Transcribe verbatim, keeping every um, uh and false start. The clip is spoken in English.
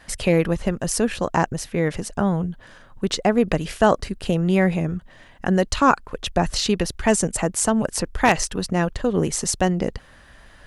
He carried with him a social atmosphere of his own, which everybody felt who came near him, and the talk which Bathsheba's presence had somewhat suppressed was now totally suspended.